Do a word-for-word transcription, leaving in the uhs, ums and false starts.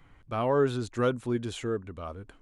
Bowers is dreadfully disturbed about it.